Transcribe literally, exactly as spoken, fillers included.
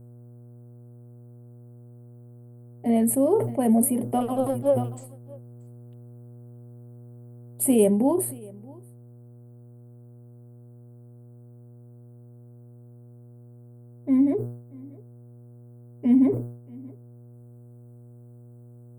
En el sur podemos ir todos, sí, en bus. Ujú, ujú.